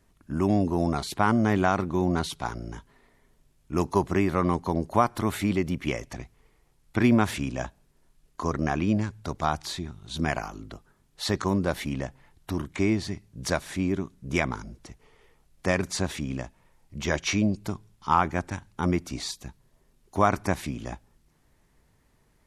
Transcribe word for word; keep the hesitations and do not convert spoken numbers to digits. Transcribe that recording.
lungo una spanna e largo una spanna. Lo coprirono con quattro file di pietre. Prima fila, cornalina, topazio, smeraldo. Seconda fila, turchese, zaffiro, diamante. Terza fila, giacinto, agata, ametista. Quarta fila,